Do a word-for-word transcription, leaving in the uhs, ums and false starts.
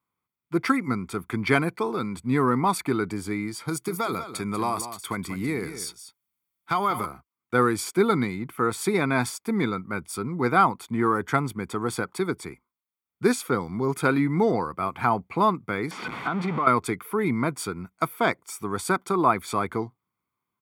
The treatment of congenital and neuromuscular disease has developed in the last twenty years. However, there is still a need for a C N S stimulant medicine without neurotransmitter receptivity. This film will tell you more about how plant-based, antibiotic-free medicine affects the receptor life cycle.